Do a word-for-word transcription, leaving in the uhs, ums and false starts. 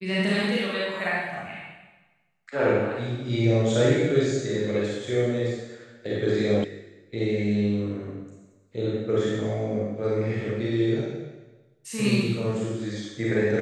Evidentemente lo voy a coger aquí también. Claro, y, y digamos ahí pues tienes varias opciones, ahí pues digamos, em, el próximo Transmilenio que llega y Sí, con sus dis- diferentes